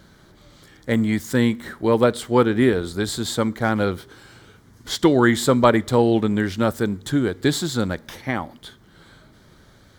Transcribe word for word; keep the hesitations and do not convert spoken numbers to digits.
And you think, well, that's what it is. This is some kind of story somebody told and there's nothing to it. This is an account